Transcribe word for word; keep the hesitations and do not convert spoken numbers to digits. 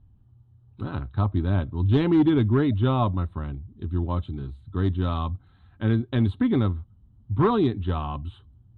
Ah, copy that. Well, Jamie, you did a great job, my friend, if you're watching this. Great job. And, and speaking of brilliant jobs,